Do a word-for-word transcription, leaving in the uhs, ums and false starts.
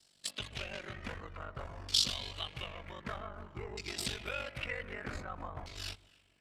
Ыстык бәрін құртады, жалған дамына егесі бөткен ер заман.